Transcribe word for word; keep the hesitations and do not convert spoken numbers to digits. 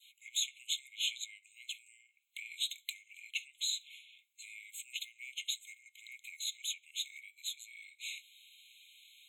I'm super excited. She's uh, going to her best dominatrix, the first dominatrix of the podcast, so I'm super excited. This is a